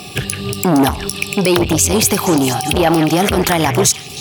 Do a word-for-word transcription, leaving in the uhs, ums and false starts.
No. veintiséis de junio, Día Mundial contra el Abuso.